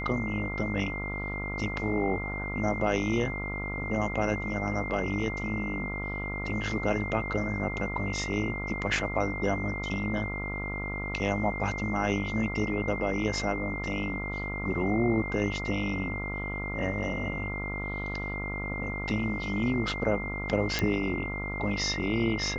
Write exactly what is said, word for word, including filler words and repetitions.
caminho também. Tipo, na Bahia, dei uma paradinha lá na Bahia, tem, tem uns lugares bacanas lá pra conhecer, tipo a Chapada Diamantina, que é uma parte mais no interior da Bahia, sabe? Onde tem grutas, tem, é, tem rios pra, pra você conhecer,